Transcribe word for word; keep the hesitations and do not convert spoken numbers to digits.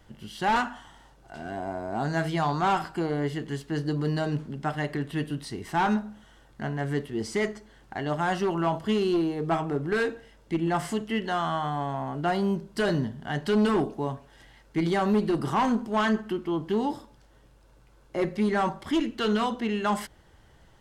tout ça. Euh, on avait en marque euh, cette espèce de bonhomme qui paraît qu'elle tuait toutes ses femmes. On en avait tué sept. Alors un jour, l'on pris Barbe Bleue, puis ils l'ont foutu dans, dans une tonne, un tonneau, quoi. Puis ils y ont mis de grandes pointes tout autour. Et puis ils ont pris le tonneau, puis ils l'ont